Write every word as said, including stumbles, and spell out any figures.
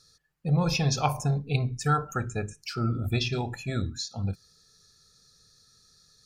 Emotion is often interpreted through visual cues on the